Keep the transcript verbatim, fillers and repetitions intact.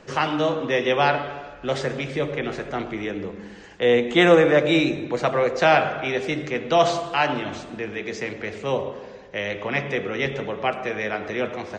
dejando de llevar los servicios que nos están pidiendo. Eh, quiero desde aquí pues aprovechar y decir que dos años desde que se empezó eh, con este proyecto por parte del anterior concejal